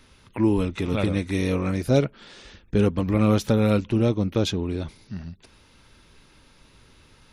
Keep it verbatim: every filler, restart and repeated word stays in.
club el que lo claro. tiene que organizar, pero Pamplona va a estar a la altura con toda seguridad. Uh-huh.